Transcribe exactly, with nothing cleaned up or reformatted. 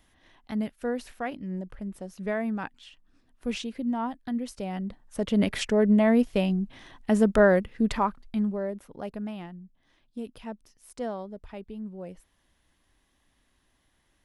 and it first frightened the princess very much, for she could not understand such an extraordinary thing as a bird who talked in words like a man, yet kept still the piping voice.